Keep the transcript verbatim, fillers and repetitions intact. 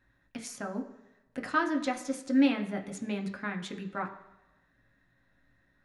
If so, the cause of justice demands that this man's crime should be brought